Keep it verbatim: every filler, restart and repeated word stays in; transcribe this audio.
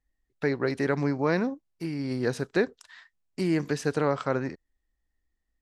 pay rate era muy bueno y acepté y empecé a trabajar